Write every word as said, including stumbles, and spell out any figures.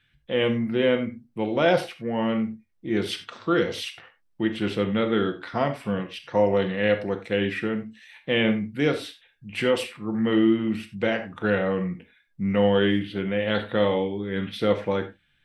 And then the last one is CRISP, which is another conference calling application. And this just removes background noise and echo and stuff like